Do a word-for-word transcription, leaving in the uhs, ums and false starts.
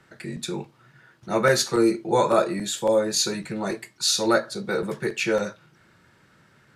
a key tool. Now basically what that used for is so you can like select a bit of a picture